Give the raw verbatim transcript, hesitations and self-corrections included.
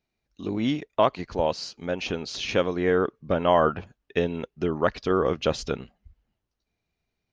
Louis Auchicloss mentions Chevalier Baynard in "The Rector of Justin".